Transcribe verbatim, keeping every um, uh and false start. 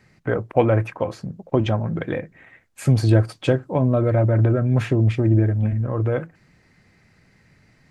Böyle polaretik olsun. Kocaman böyle sımsıcak tutacak. Onunla beraber de ben mışıl mışıl giderim yani. Orada